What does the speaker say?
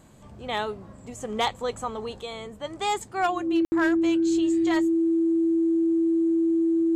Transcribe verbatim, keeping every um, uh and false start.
you know, do some Netflix on the weekends, then this girl would be perfect. She's just